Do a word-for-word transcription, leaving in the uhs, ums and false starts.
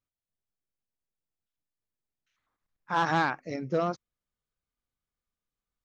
Ajá, entonces,